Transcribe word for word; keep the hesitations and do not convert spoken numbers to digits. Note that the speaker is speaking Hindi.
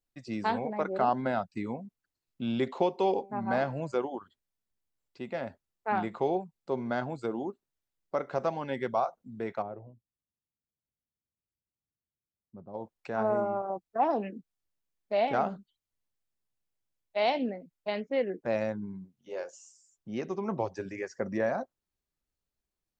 चीज हाँ हूँ सुनाई पर दे रहा है। काम में आती हूँ। लिखो तो हाँ मैं हाँ। हूं जरूर। ठीक है। हाँ। लिखो तो मैं हूं जरूर, पर खत्म होने के बाद बेकार हूं। बताओ क्या है ये। पेन। क्या। Pen. Pen. Pencil. Pen. Yes. ये तो तुमने बहुत जल्दी गेस कर दिया यार।